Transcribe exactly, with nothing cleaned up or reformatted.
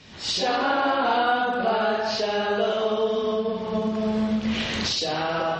Shabbat Shalom. Shabbat